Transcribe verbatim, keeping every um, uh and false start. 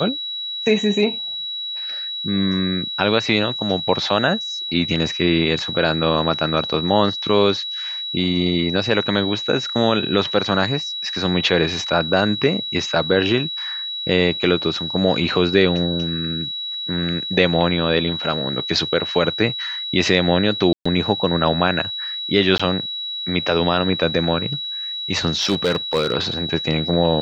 Sí, sí, sí. Mm, algo así, ¿no? Como por zonas y tienes que ir superando, matando hartos monstruos. Y no sé, lo que me gusta es como los personajes, es que son muy chéveres. Está Dante y está Virgil, eh, que los dos son como hijos de un, un demonio del inframundo que es súper fuerte. Y ese demonio tuvo un hijo con una humana. Y ellos son mitad humano, mitad demonio. Y son súper poderosos. Entonces tienen como